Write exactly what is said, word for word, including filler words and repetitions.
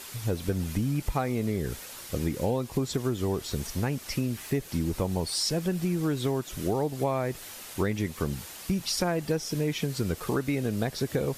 has been the pioneer of the all-inclusive resort since nineteen fifty, with almost seventy resorts worldwide, ranging from beachside destinations in the Caribbean and Mexico